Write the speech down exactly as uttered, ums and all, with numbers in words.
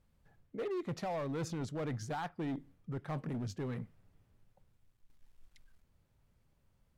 Maybe you could tell our listeners what exactly the company was doing.